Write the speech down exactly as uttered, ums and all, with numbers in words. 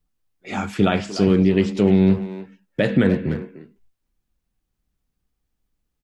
ja, vielleicht so in die Richtung Badminton.